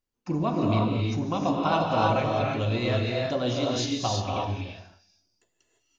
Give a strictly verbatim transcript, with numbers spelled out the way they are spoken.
Probablement formava part de la branca plebea de la gens Fàlvia.